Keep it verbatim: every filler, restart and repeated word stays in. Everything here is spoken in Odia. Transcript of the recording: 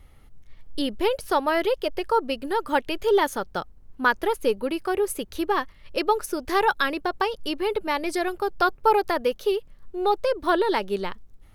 ଇଭେଣ୍ଟ ସମୟରେ କେତେକ ବିଘ୍ନ ଘଟିଥିଲା ସତ, ମାତ୍ର ସେଗୁଡ଼ିକରୁ ଶିଖିବା ଏବଂ ସୁଧାର ଆଣିବା ପାଇଁ ଇଭେଣ୍ଟ ମ୍ୟାନେଜରଙ୍କ ତତ୍ପରତା ଦେଖି ମୋତେ ଭଲ ଲାଗିଲା।